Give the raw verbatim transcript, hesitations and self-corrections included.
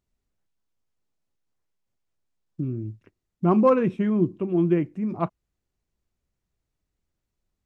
Hmm. Ben bu arada şeyi unuttum. Onu da ekleyeyim.